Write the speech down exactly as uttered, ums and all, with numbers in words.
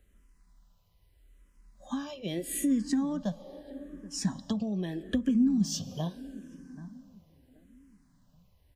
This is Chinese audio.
花园四周的小动物们都被弄醒了。